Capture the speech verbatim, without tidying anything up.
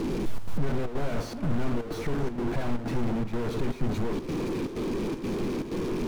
Nevertheless, a number of strictly Palatine jurisdictions were